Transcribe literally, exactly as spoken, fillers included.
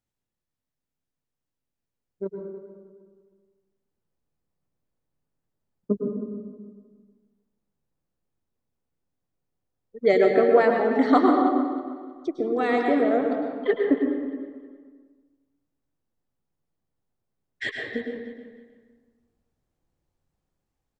Vậy rồi có qua môn đó. Chắc cũng qua chứ hả?